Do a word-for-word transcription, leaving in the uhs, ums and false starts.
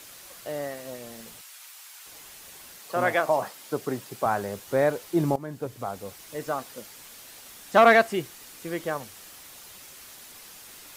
Eh... Ciao ragazzi. Host principale per il momento svago. Esatto. Ciao ragazzi, ci vediamo.